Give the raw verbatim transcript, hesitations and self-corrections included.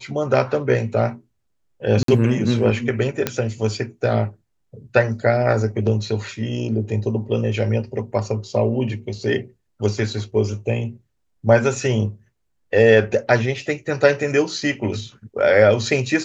te mandar também, tá? É, sobre uhum, isso. Uhum. Eu acho que é bem interessante. Você que está tá em casa, cuidando do seu filho, tem todo o planejamento, preocupação com saúde, que eu sei, você e sua esposa têm. Mas, assim, é, a gente tem que tentar entender os ciclos. É, os cientistas